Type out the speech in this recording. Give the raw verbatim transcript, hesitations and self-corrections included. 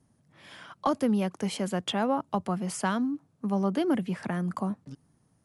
O tym, jak to się zaczęło, opowie sam Володимир Віхренко.